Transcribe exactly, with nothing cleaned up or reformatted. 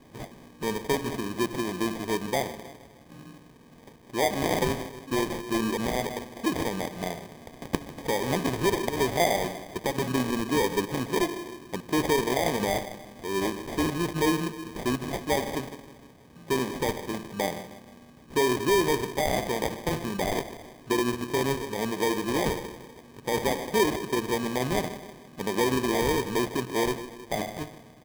Now the purpose is just to reduce your heavy bond. What matters is the amount of push on that bond. So you can hit it really hard, but that doesn't do really good. But if you hit it and push it long enough, it ceases movement, it ceases flexion, then it starts to bond. So there's really no surprise on that thinking about it, but it is dependent on the weight of the air. Because that push depends on the momentum, and the weight of the air is the most important factor